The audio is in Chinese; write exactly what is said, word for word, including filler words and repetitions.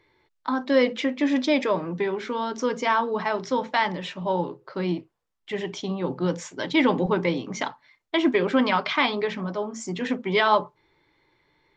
啊，对，就就是这种，比如说做家务，还有做饭的时候，可以就是听有歌词的，这种不会被影响。但是比如说你要看一个什么东西，就是比较